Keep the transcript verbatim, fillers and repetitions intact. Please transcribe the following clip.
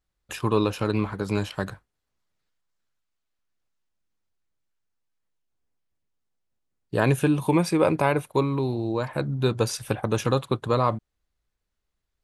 شهور ولا شهرين ما حجزناش حاجة. يعني في الخماسي بقى انت عارف كله واحد، بس في الحداشرات كنت بلعب